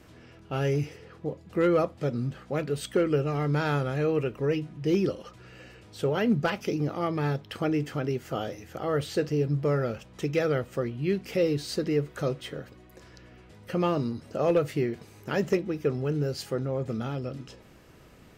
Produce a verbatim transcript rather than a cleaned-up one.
I grew up and went to school in Armagh, and I owed a great deal. So I'm backing Armagh twenty twenty-five, our city and borough, together for U K City of Culture. Come on, all of you. I think we can win this for Northern Ireland.